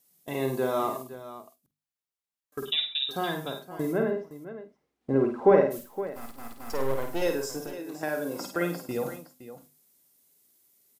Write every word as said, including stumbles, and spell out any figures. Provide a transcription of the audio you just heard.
and, uh, and uh, for time, about twenty minutes, and it would quit. So what I did is, since I didn't have any spring steel,